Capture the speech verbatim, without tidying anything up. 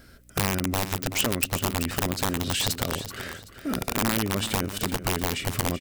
Bo ten przełącz potrzebny informacyjny coś się stało. No i właśnie wtedy pojawiła się informacja